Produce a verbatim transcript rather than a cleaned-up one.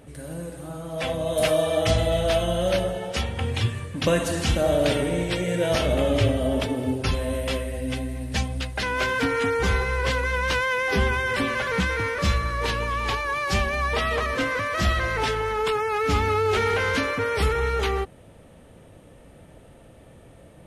बचता ही रहा हूँ मैं।